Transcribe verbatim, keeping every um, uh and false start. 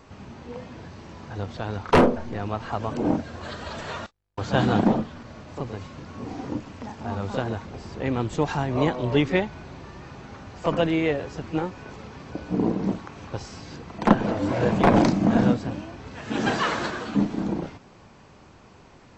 أهلا وسهلا، يا مرحبا وسهلا، تفضلي. أهلا وسهلا. أي ممسوحة نظيفة؟ تفضلي ستنا. بس أهلا وسهلا.